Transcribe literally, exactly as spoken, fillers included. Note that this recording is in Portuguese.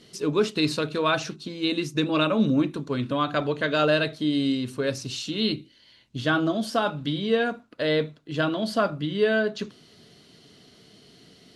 Eu gostei, só que eu acho que eles demoraram muito, pô. Então acabou que a galera que foi assistir já não sabia, é, já não sabia, tipo,